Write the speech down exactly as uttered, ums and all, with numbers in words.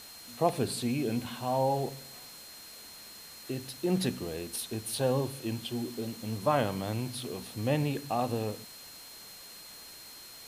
prophecy and how it integrates itself into an environment of many other